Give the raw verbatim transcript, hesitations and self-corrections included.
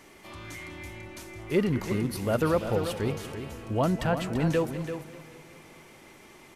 It includes leather upholstery, one-touch window,